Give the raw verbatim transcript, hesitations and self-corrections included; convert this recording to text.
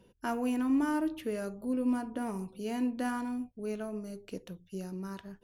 Awino maro cweyo agulu madongo pien dano wilo me keto pii amata.